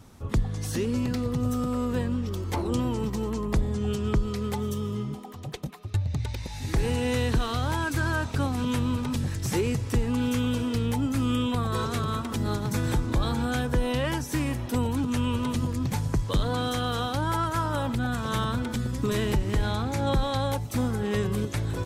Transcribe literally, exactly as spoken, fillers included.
සියුවෙන් උණුහුමෙන් මේහාදකොන් සිතින් මා මහදේ සිතුම් පානා මේ ආත්මයෙන්